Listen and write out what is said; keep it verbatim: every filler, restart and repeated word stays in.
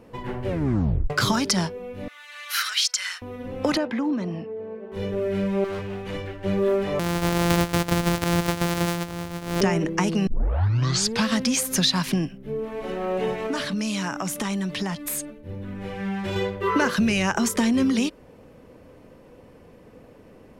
Kräuter, Früchte oder Blumen. Dein eigenes Paradies zu schaffen. Mach mehr aus deinem Platz. Mach mehr aus deinem Leben.